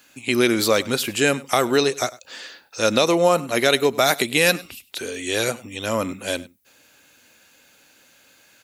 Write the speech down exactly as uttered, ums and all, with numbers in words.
He literally was like, Mister Jim, I really, I, another one, I got to go back again. Uh, yeah, you know, and, and